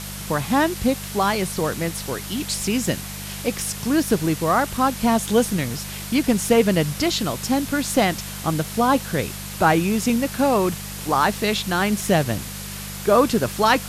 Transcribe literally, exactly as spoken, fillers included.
for hand-picked fly assortments for each season. Exclusively for our podcast listeners, you can save an additional ten percent on the Fly Crate by using the code fly fish ninety-seven. Go to the fly